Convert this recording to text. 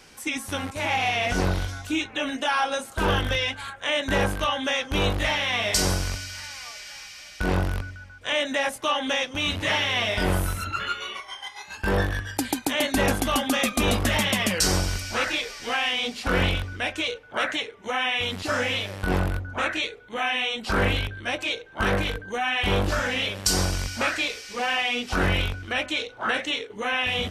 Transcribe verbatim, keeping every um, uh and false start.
See some cash, keep them dollars coming, and that's gonna make me dance. And that's gonna make me dance. And that's gonna make me dance. Make it rain, tree. Make it, make it rain, tree. Make it rain, tree. Make it, make it rain, tree. Make it rain, tree. Make it, make it rain.